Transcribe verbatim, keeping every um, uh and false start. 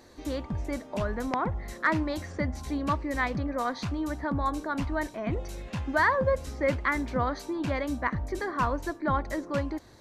hate Sid all the more and makes Sid's dream of uniting Roshni with her mom come to an end? Well, with Sid and Roshni getting back to the house, the plot is going to